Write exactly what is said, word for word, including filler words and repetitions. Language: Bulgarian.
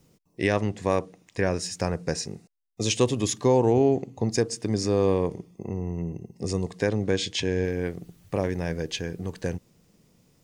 явно това трябва да си стане песен. Защото доскоро концепцията ми за, за Ноктърн беше, че прави най-вече Ноктърн.